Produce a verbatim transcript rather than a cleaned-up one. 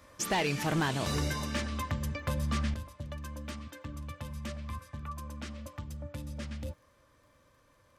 Estar informado.